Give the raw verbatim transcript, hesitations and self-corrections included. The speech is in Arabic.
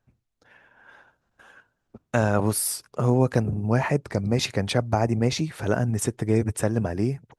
آه بص، هو كان واحد كان ماشي، كان شاب عادي ماشي، فلقى ان ست جايه بتسلم عليه.